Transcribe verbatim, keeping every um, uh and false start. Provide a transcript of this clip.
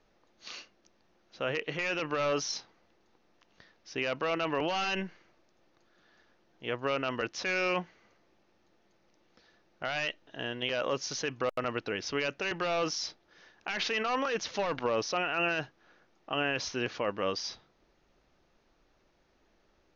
So here are the bros. So you got bro number one. You got bro number two. Alright, and you got, let's just say bro number three. So we got three bros. Actually, normally it's four bros. So I'm, I'm gonna, I'm gonna just do four bros.